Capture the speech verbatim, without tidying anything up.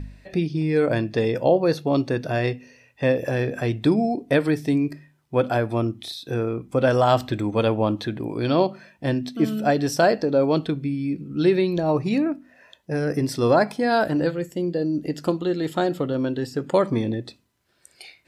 happy here, and they always want that I I, I do everything what I want, uh, what I love to do, what I want to do, you know. And mm. if I decide that I want to be living now here uh, in Slovakia and everything, then it's completely fine for them, and they support me in it.